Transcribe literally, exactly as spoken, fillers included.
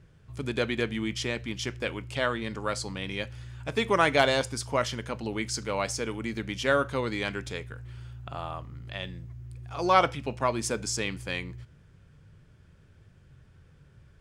for the W W E Championship that would carry into WrestleMania. I think when I got asked this question a couple of weeks ago, I said it would either be Jericho or The Undertaker. Um, and a lot of people probably said the same thing.